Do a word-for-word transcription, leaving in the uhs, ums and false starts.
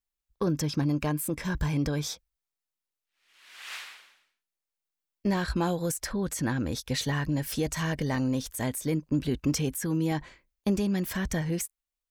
und durch meinen ganzen Körper hindurch. Nach Mauros Tod nahm ich geschlagene vier Tage lang nichts als Lindenblütentee zu mir, in den mein Vater höchst